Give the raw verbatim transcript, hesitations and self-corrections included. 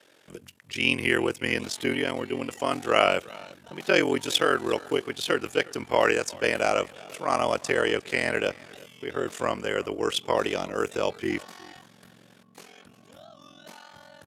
Gene here with me in the studio, and we're doing the fun drive. Let me tell you what we just heard real quick. We just heard the Victim Party. That's a band out of Toronto, Ontario, Canada. We heard from there the Worst Party on Earth L P.